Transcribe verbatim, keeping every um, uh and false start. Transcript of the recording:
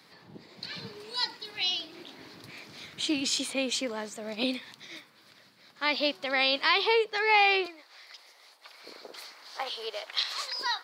I love the rain. She, she says she loves the rain. I hate the rain. I hate the rain. I hate it.